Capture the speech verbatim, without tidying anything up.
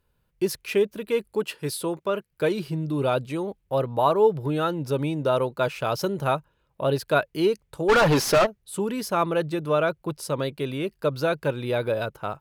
इस क्षेत्र के कुछ हिस्सों पर कई हिंदू राज्यों और बारो-भुयान जमींदारों का शासन था और इसका एक थोड़ा हिस्सा सूरी साम्राज्य द्वारा कुछ समय के लिए कब्जा कर लिया गया था।